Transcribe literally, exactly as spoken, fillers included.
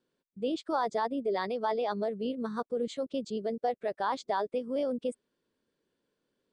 देश को आज़ादी दिलाने वाले अमर वीर महापुरुषों के जीवन पर प्रकाश डालते हुए उनके